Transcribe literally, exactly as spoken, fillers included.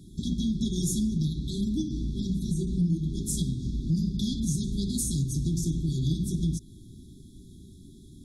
Interesse mudar algo pode fazer com muita petição. Não todos é que vai dar certo. Você tem que ser coerente, você tem que ser